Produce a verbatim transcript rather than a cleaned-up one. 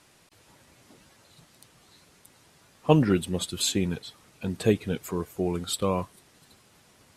Hundreds must have seen it and taken it for a falling star.